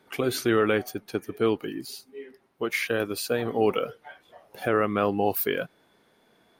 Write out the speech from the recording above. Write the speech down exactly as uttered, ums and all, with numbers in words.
closely related to the bilbies, which share the same order, Peramelemorphia.